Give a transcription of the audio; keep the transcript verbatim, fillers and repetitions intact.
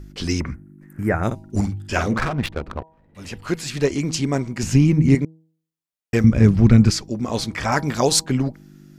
kleben. Ja. Und darum kam ich da drauf. Weil ich habe kürzlich wieder irgendjemanden gesehen, irgend, ähm, äh, wo dann das oben aus dem Kragen rausgelugt